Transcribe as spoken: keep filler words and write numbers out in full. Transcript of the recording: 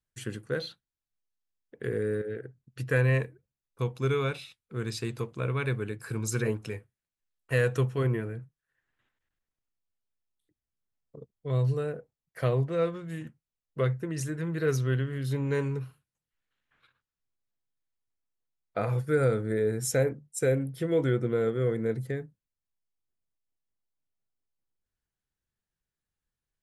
çocuklar. Ee, Bir tane topları var. Öyle şey toplar var ya, böyle kırmızı renkli. E, top oynuyorlar. Valla kaldı abi, bir baktım izledim, biraz böyle bir hüzünlendim. Abi abi sen sen kim oluyordun abi oynarken?